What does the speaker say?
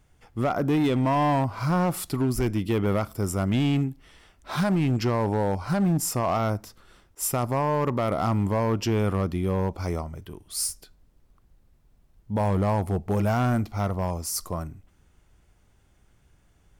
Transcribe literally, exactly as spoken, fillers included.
وعده ما هفت روز دیگه به وقت زمین همین جا و همین ساعت سوار بر امواج رادیو پیام دوست. بالا و بلند پرواز کن.